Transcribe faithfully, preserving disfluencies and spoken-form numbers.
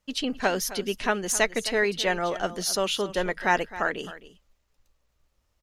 teaching post to become the Secretary General of the Social Democratic Party.